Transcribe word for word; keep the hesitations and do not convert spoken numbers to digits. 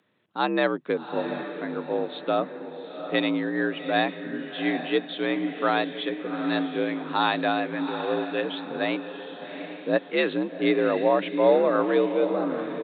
I never could pull that finger bowl stuff. Pinning your ears back, jiu-jitsuing fried chicken, and then doing a high dive into a little dish that ain't, that isn't either a wash bowl or a real good lemon.